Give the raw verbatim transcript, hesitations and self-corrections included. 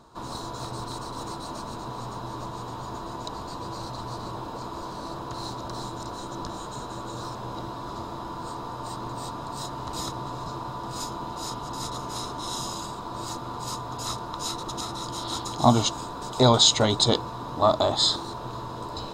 I'll just illustrate it like this.